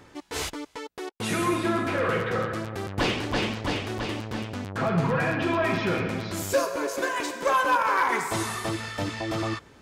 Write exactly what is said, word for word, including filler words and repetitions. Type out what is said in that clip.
Choose your character. Congratulations! Super Smash Brothers!